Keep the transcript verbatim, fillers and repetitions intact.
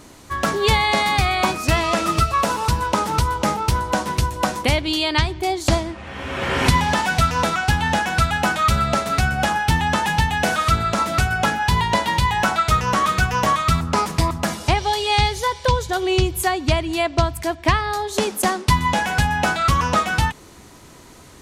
Ježek, tebi je najteže. Evo ježa tužnog lica, jer je bockav kao žica.